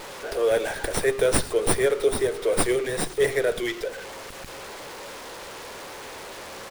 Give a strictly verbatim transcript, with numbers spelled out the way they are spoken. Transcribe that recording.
Todas las casetas, conciertos y actuaciones es gratuita.